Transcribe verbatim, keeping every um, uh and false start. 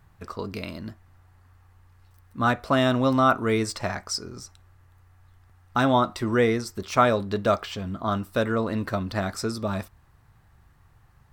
political gain. My plan will not raise taxes. I want to raise the child deduction on federal income taxes by